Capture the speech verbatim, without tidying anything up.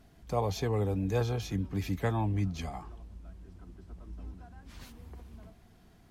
Tal la seva grandesa simplificant el mitjà.